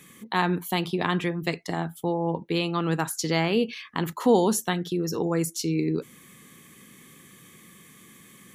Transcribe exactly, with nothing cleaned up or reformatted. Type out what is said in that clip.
Um, thank you, Andrew and Victor, for being on with us today. And of course, thank you as always to